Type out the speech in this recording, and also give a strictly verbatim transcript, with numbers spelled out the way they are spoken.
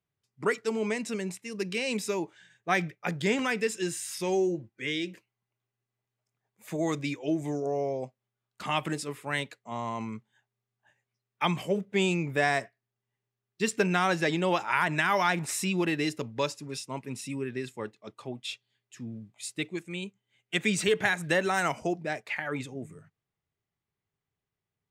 break the momentum and steal the game. So like a game like this is so big for the overall confidence of Frank. Um, I'm hoping that just the knowledge that, you know what, I now I see what it is to bust through a slump and see what it is for a, a coach to stick with me. If he's here past deadline, I hope that carries over.